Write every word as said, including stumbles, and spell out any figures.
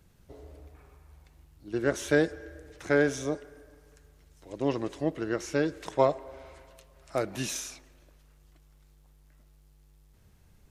Les versets treize, pardon, je me trompe, les versets trois à dix.